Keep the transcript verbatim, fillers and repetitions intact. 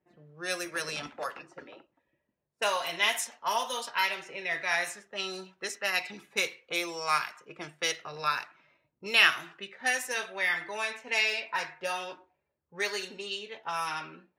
It's really, really important to me. So, and that's all those items in there, guys. This thing, this bag can fit a lot. It can fit a lot. Now, because of where I'm going today, I don't really need um,